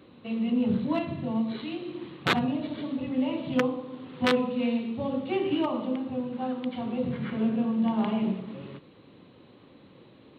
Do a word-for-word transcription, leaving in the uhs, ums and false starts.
de mi esfuerzo, ¿sí? Para mí eso es un privilegio, porque ¿por qué Dios? Yo me he preguntado muchas veces y se lo he preguntado a Él.